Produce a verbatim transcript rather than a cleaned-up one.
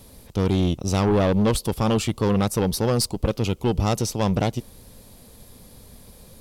ktorý zaujal množstvo fanúšikov na celom Slovensku, pretože klub há cé Slovan Bratislava